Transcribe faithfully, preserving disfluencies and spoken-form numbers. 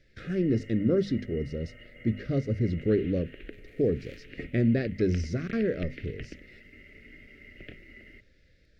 kindness and mercy towards us because of his great love towards us. And that desire of his